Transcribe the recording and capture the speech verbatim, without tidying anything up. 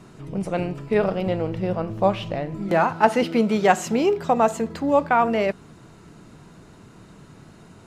unseren Hörerinnen und Hörern vorstellen? Ja, also ich bin die Jasmin, komme aus dem Thurgau, Nähe